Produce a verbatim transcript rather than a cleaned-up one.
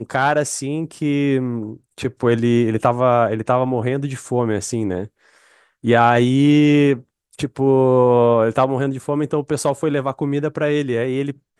um cara assim que, tipo, ele, ele tava, ele tava morrendo de fome, assim, né? E aí, tipo, ele tava morrendo de fome, então o pessoal foi levar comida pra ele. Aí ele